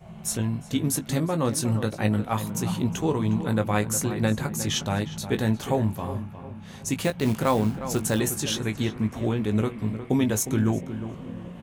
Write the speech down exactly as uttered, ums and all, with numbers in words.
Die im September neunzehnhunderteinundachtzig in Toruń an der Weichsel in ein Taxi steigt, wird ein Traum wahr. Sie kehrt dem grauen, sozialistisch regierten Polen den Rücken, um in das Gelobe